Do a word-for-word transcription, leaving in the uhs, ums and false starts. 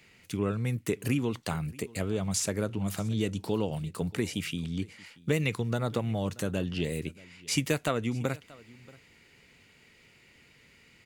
particolarmente rivoltante e aveva massacrato una famiglia di coloni, compresi i figli, venne condannato a morte ad Algeri. Si trattava di un bracciale